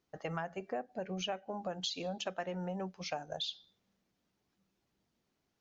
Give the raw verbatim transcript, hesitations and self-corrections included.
matemàtica per usar convencions aparentment oposades.